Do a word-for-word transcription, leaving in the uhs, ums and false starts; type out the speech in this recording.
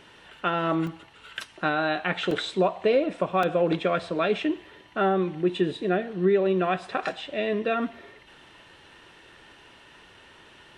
um, uh, actual slot there for high voltage isolation, um, which is, you know, really nice touch. And um,